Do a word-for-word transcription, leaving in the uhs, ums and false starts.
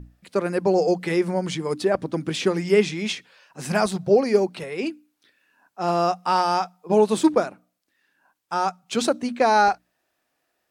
ktoré nebolo OK v mojom živote a potom prišiel Ježiš a zrazu boli OK a, a bolo to super. A čo sa týka